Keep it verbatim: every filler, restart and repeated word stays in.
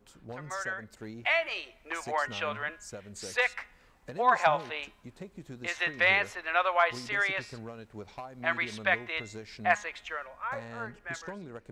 to murder any newborn children, sick or healthy, is advanced in an otherwise serious and respected Essex Journal. I urge members